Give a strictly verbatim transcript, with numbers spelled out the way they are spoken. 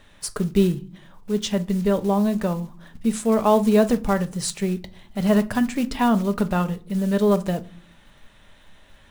This could be, which had been built long ago, before all the other part of the street, and had a country town look about it in the middle of the